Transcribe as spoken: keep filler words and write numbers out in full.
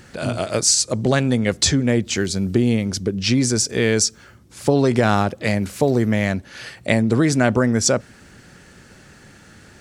a, a blending of two natures and beings, but Jesus is fully God and fully man. And the reason I bring this up